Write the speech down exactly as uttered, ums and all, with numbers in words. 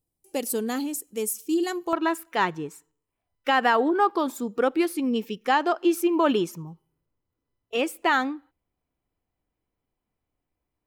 personajes desfilan por las calles, cada uno con su propio significado y simbolismo. Están